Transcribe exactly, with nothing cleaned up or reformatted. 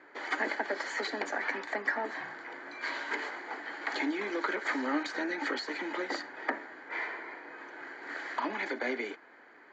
like other decisions I can think of. Can you look at it from where I'm standing for a second, please? I want to have a baby.